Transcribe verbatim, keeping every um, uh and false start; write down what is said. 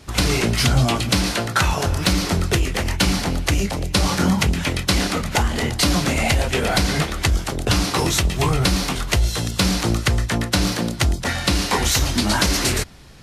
Big drum, call you baby. Big bottom, everybody tell me, have you heard Paco's word? Go something like this.